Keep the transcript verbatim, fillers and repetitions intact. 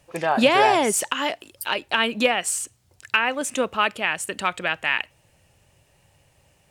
Not yes, I, I, I, yes, I listened to a podcast that talked about that.